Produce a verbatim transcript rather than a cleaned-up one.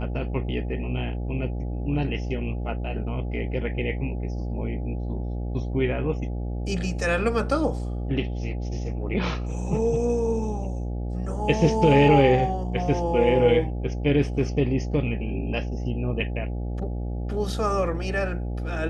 fatal porque yo tenía una, una, una lesión fatal, ¿no? Que, que requería como que sus, sus, sus cuidados. Y, ¿Y literal lo mató? Sí, sí, sí, se murió. ¡Oh! ¡No! Ese es tu héroe, ese es tu héroe. Espero estés feliz con el asesino de perro. Puso a dormir al, al